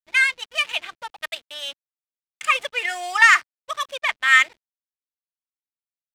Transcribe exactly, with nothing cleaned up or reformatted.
หน้าดิก็ยังเห็นทำตัวปกติดีใครจะไปรู้ล่ะว่าเขาคิดแบบนั้น